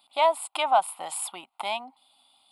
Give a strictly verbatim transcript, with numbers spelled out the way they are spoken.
Yes, give us this sweet thing.